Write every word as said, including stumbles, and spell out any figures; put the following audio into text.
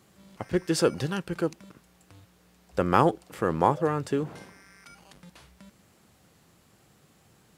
I picked this up. Didn't I pick up the mount for a Mothron too?